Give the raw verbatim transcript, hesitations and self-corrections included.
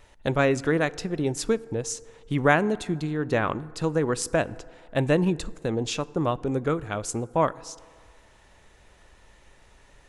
And by his great activity and swiftness, he ran the two deer down till they were spent, and then he took them and shut them up in the goat house in the forest.